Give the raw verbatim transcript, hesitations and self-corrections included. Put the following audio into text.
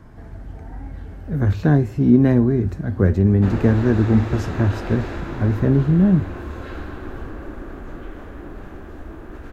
Efallai aeth hi i newid ac wedyn mynd i gerdded o gwmpas y castell ar ei phen ei hunain.